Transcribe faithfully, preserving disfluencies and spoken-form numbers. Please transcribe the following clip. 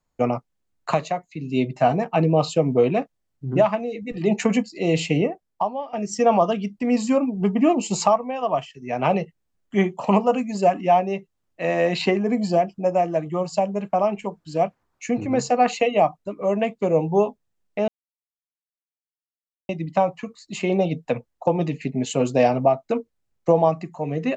ona. Kaçak Fil diye bir tane animasyon böyle. Hı hı. Ya hani bildiğin çocuk e, şeyi ama hani sinemada gittim izliyorum. Biliyor musun, sarmaya da başladı yani. Hani e, konuları güzel yani, e, şeyleri güzel, ne derler, görselleri falan çok güzel. Hı Çünkü hı. mesela şey yaptım, örnek veriyorum, bu neydi, bir tane Türk şeyine gittim. Komedi filmi sözde, yani baktım. Romantik komedi.